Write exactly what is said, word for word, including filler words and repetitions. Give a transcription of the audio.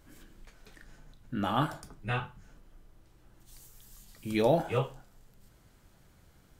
ななよよ